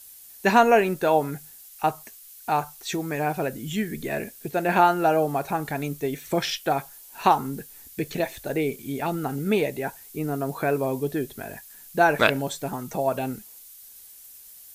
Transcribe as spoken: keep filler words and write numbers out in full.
Det handlar inte om att, att Tjomme i det här fallet ljuger, utan det handlar om att han kan inte i första hand bekräfta det i annan media innan de själva har gått ut med det. Därför Nej. måste han ta den